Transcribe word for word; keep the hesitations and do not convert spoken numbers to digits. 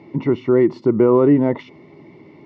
interest rate stability next year.